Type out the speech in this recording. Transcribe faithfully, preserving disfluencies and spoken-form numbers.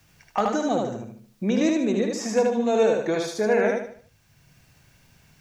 adım adım, milim milim size bunları göstererek